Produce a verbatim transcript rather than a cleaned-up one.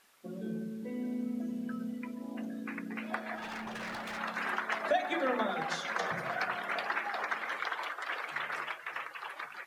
Thank you very much.